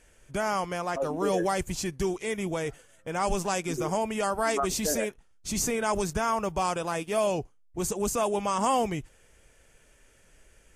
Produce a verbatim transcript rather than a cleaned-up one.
down, man, like oh, a real yeah. wifey should do anyway. And I was like, is the homie all right? But she seen she seen I was down about it. Like, yo, what's what's up with my homie?